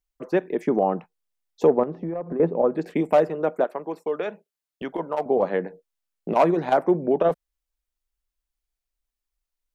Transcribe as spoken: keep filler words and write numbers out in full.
zip if you want. So once you have placed all these three files in the platform tools folder, you could now go ahead. Now you will have to boot up